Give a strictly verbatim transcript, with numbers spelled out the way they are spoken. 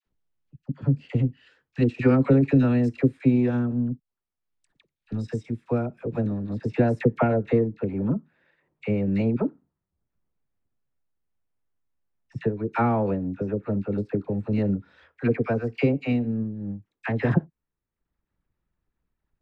okey. De hecho, yo me acuerdo que una vez que fui a, mm, no sé si fue a bueno, no sé si hace parte del Tolima, en Neiva. Ese fue ah, bueno, entonces de pronto lo estoy confundiendo. Lo que pasa es que en allá